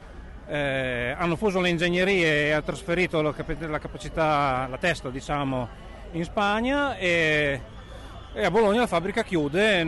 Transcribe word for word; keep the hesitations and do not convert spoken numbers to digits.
Eh, hanno fuso le ingegnerie e ha trasferito la, la capacità, la testa diciamo, in Spagna, e, e a Bologna la fabbrica chiude.